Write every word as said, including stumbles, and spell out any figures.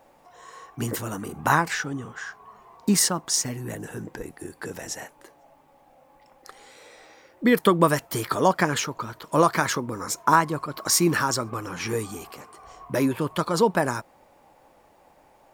mint valami bársonyos, iszapszerűen hömpölygő kövezet. Birtokba vették a lakásokat, a lakásokban az ágyakat, a színházakban a zsöljéket. Bejutottak az operába.